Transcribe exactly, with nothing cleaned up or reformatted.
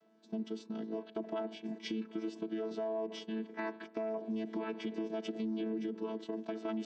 Współczesnego, kto płaci? Ci, którzy studiują zaocznie. A kto nie płaci, to znaczy inni ludzie płacą, tak zwani